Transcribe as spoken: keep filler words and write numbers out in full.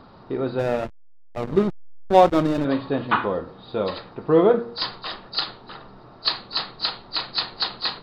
it was a, a loose plug on the end of an extension cord. So, to prove it,